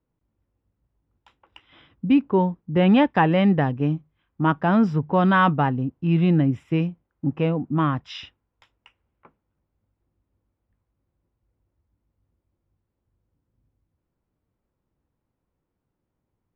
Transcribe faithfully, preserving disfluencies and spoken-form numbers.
Biko denye kalenda gị maka nzukọ n'abalị iri na ise nke Maachị.